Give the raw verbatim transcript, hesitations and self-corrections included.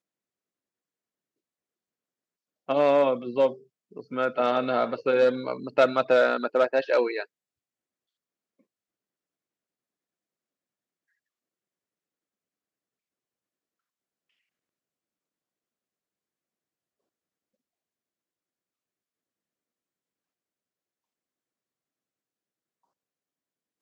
آه، آه، بالضبط، سمعت عنها بس م ما ت ما ت ما تابعتهاش أوي يعني.